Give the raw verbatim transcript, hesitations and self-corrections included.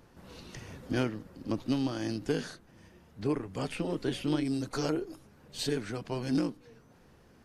Մեր մտնում է այնտեղ, դուռը բացում, տեսնում է իմ նկարը սև ժապավենով,